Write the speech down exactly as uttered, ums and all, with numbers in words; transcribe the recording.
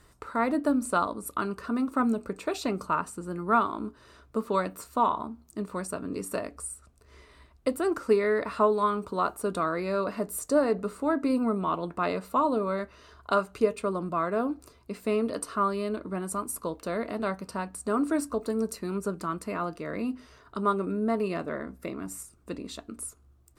prided themselves on coming from the patrician classes in Rome before its fall in four seventy-six. It's unclear how long Palazzo Dario had stood before being remodeled by a follower of Pietro Lombardo, a famed Italian Renaissance sculptor and architect known for sculpting the tombs of Dante Alighieri, among many other famous Venetians.